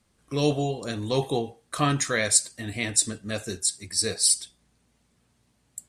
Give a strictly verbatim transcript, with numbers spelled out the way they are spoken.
Global and local contrast enhancement methods exist.